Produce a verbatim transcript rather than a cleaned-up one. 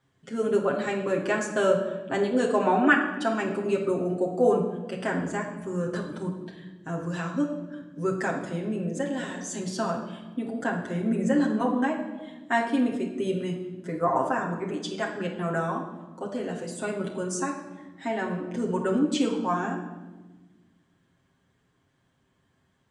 thường được vận hành bởi gangster là những người có máu mặt trong ngành công nghiệp đồ uống có cồn. Cái cảm giác vừa thẩm thụt, à, vừa háo hức, vừa cảm thấy mình rất là sành sỏi, nhưng cũng cảm thấy mình rất là ngông nghếch. À, khi mình phải tìm này, phải gõ vào một cái vị trí đặc biệt nào đó, có thể là phải xoay một cuốn sách hay là thử một đống chìa khóa.